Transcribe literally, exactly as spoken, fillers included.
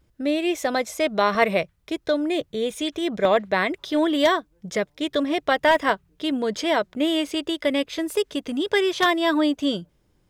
मेरी समझ से बाहर है कि तुमने ए.सी.टी. ब्रॉडबैंड क्यों लिया जबकि तुम्हें पता था कि मुझे अपने ए.सी.टी. कनेक्शन से कितनी परेशानियाँ हुई थीं।